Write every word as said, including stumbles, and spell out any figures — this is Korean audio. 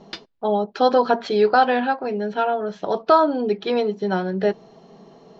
어 저도 같이 육아를 하고 있는 사람으로서 어떤 느낌인지는 아는데